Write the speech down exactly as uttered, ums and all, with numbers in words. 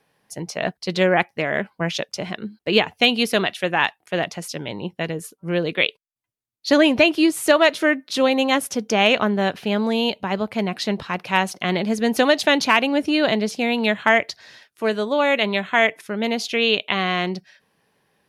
and to to direct their worship to him. But yeah, thank you so much for that, for that testimony. That is really great. Chalene, thank you so much for joining us today on the Family Bible Connection podcast. And it has been so much fun chatting with you and just hearing your heart for the Lord and your heart for ministry. And